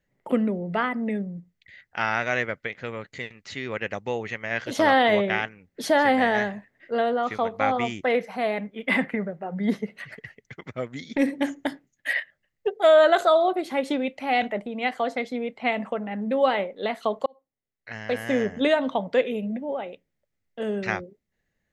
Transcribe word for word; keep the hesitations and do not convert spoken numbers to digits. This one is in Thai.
คุณหนูบ้านหนึ่งอ่าก็เลยแบบเป็นคือแบบขึ้นชื่อว่า เดอะ ดับเบิล ใช่ไหมก็คือสใช่ลับตัวกันใช่ใช่ไหมค่ะแล้วแล้วฟีลเขาก็เหมือนบาร์บี้ ไปแทนอีกคือแบบบาร์บี้ บาร์บี้ เออแล้วเขาก็ไปใช้ชีวิตแทนแต่ทีเนี้ยเขาใช้ชีวิตแทนคนนั้นด้วยและเขาก็อ่ไปสืบาเรื่องของตัวเองด้วยเออครับ